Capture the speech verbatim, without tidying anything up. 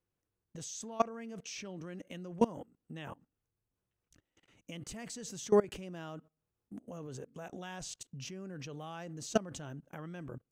the slaughtering of children in the womb. Now, in Texas, the story came out, what was it, last June or July, in the summertime, I remember.